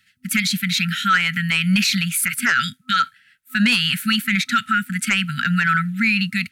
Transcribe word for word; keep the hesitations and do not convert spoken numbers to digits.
potentially finishing higher than they initially set out. But for me, if we finish top half of the table and went on a really good